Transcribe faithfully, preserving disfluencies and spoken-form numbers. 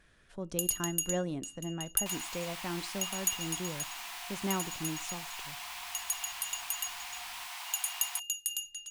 full daytime brilliance that in my present state I found so hard to endure was now becoming softer.